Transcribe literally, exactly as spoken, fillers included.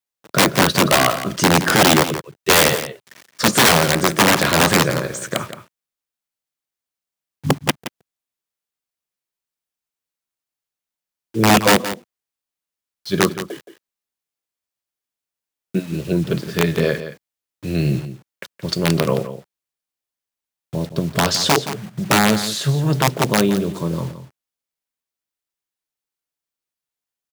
外国の人がうちに来るよって、そしたらなんかずっとなんか話せるじゃないですか。今の実力、うん、本当にそれで、うん、あとなんだろう。あと場所、場所はどこがいいのかな。